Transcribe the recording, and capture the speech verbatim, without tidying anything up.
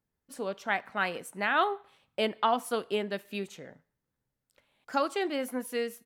to attract clients now and also in the future. Coaching businesses